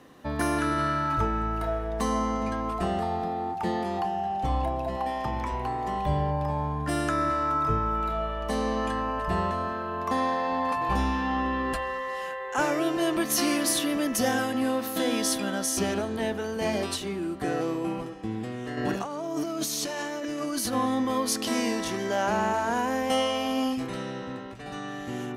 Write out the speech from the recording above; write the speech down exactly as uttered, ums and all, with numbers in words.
Tears streaming down your face when I said I'll never let you go. When all those shadows almost killed your light,